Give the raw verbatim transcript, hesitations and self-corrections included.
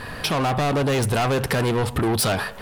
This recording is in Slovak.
Čo napadne je zdravé tkanivo v pľúcach.